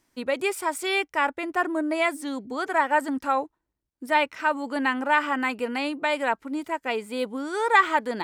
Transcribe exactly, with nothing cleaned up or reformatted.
बेबायदि सासे कारपेन्टार मोन्नाया जोबोद रागा जोंथाव, जाय खाबुगोनां राहा नागिरनाय बायग्राफोरनि थाखाय जेबो राहा दोना!